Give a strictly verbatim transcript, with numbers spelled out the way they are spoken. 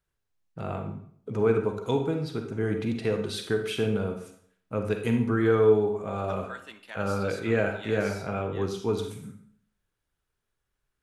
Um, the way the book opens with the very detailed description of of the embryo, uh, uh, yeah, yes, yeah, uh, was yes. was